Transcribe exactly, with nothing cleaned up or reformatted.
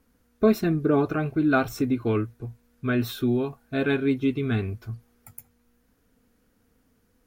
Poi sembrò tranquillarsi di colpo, ma il suo era irrigidimento.